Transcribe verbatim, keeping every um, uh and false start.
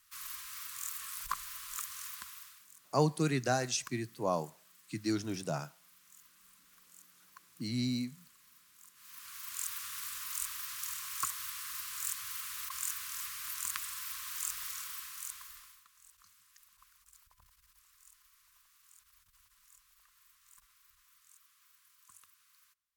autoridade espiritual que Deus nos dá. E